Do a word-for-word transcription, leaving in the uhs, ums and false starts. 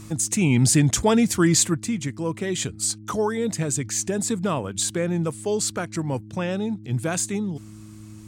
teams in twenty-three strategic locations. Corient has extensive knowledge spanning the full spectrum of planning, investing,